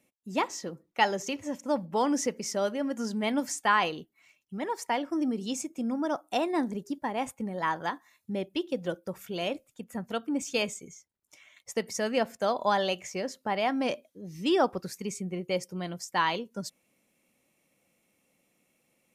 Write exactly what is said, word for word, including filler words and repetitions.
Γεια σου! Καλώς ήρθες σε αυτό το bonus επεισόδιο με τους Men of Style. Οι Men of Style έχουν δημιουργήσει τη νούμερο ένα ανδρική παρέα στην Ελλάδα με επίκεντρο το φλερτ και τις ανθρώπινες σχέσεις. Στο επεισόδιο αυτό, ο Αλέξιος, παρέα με δύο από τους τρεις συντηρητές του Men of Style, τον